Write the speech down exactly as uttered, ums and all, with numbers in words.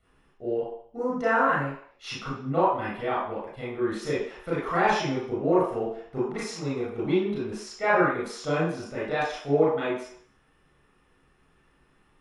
or "We'll die." She could not make out what the kangaroo said, for the crashing of the waterfall, the whistling of the wind, and the scattering of stones as they dashed forward made